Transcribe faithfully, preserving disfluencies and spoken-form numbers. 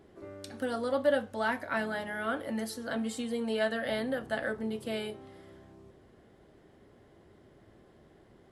Put a little bit of black eyeliner on, and this is, I'm just using the other end of that Urban Decay